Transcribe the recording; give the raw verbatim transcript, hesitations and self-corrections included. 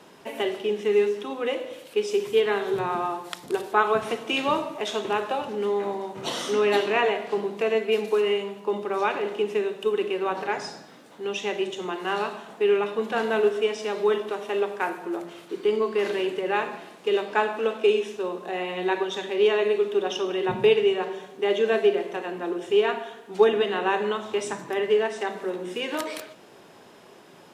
Hasta el quince de octubre, que se hicieran la, los pagos efectivos, esos datos no, no eran reales. Como ustedes bien pueden comprobar, el quince de octubre quedó atrás, no se ha dicho más nada, pero la Junta de Andalucía se ha vuelto a hacer los cálculos y tengo que reiterar que los cálculos que hizo eh, la Consejería de Agricultura sobre la pérdida de ayudas directas de Andalucía vuelven a darnos que esas pérdidas se han producido